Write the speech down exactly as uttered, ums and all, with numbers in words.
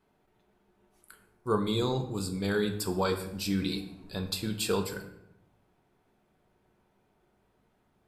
Ramil was married to wife Judy and two children.